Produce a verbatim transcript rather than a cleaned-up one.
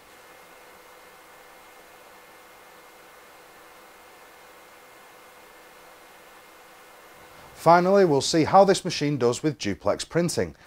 Finally, we'll see how this machine does with duplex printing.